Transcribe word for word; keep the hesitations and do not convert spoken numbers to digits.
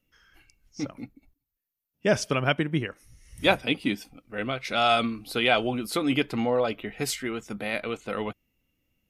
So, yes, but I'm happy to be here. Yeah, thank you very much. Um, so yeah, we'll certainly get to more like your history with the band, with the, or with